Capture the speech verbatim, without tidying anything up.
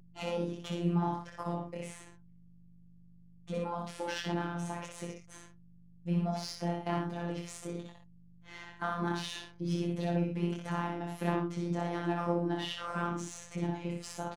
Hej klimatkompis. Klimatforskarna har sagt sitt. Vi måste ändra livsstil. Annars gidrar vi big time med framtida generationers chans till en hyfsad